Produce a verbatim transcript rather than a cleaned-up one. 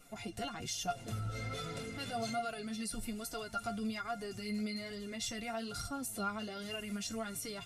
محيط العيش. هذا ونظر المجلس في مستوى تقدم عدد من المشاريع الخاصة على غرار مشروع سياحي